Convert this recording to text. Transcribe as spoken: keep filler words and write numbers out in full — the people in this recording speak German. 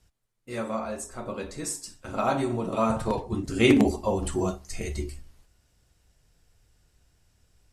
Er war als Kabarettist, Radiomoderator und Drehbuchautor tätig.